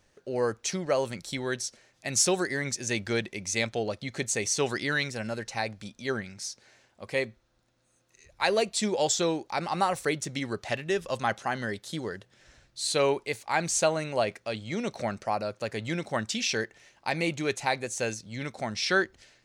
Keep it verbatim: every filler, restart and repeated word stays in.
or two relevant keywords. And silver earrings is a good example. Like you could say silver earrings and another tag be earrings. Okay. I like to also, I'm, I'm not afraid to be repetitive of my primary keyword. So if I'm selling like a unicorn product, like a unicorn t-shirt, I may do a tag that says unicorn shirt,